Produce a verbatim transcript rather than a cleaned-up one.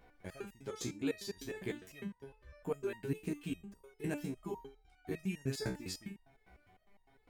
ejércitos ingleses de aquel tiempo, cuando Enrique quinto era cinco, el día de San Crispín.